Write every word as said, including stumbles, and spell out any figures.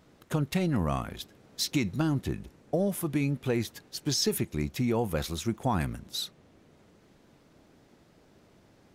containerized, skid-mounted, or for being placed specifically to your vessel's requirements.